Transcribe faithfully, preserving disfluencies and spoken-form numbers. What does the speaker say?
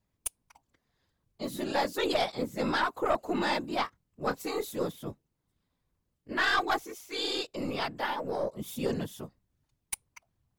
Insulazo ye nsema krokuma bia wotinsuo so na wasisi nnuadan wo nsuo no so